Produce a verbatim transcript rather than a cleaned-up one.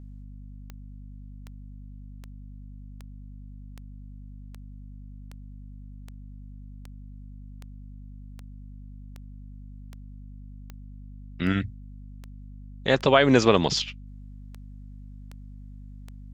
امم يعني طبيعي بالنسبة لمصر.